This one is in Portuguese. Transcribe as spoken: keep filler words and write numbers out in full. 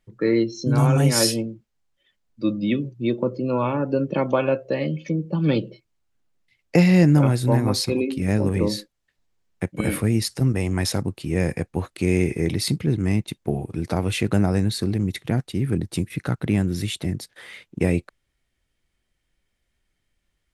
Porque senão Não, a mas linhagem do Dio ia continuar dando trabalho até infinitamente. é, não, Foi a mas o forma negócio, que sabe o ele que é, encontrou. Luiz? É, po- é, Hum, foi isso também, mas sabe o que é? É porque ele simplesmente, pô, ele tava chegando além do seu limite criativo, ele tinha que ficar criando os stands. E aí